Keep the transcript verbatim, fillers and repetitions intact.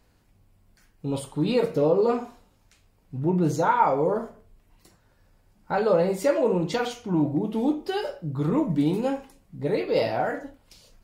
uno Squirtle, Bulbasaur. Allora iniziamo con un Charge Plugutut, Grubbin, Graveyard,